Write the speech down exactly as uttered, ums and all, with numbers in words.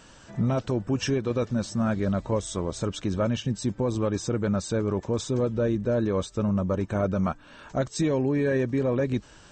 NATO upućuje dodatne snage na Kosovo. Srpski zvaničnici pozvali Srbe na severu Kosova da i dalje ostanu na barikadama. Akcija Oluja je bila legitimna.